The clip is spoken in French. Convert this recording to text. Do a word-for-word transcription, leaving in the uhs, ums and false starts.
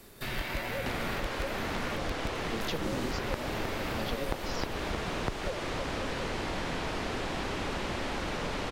On n'a jamais participé.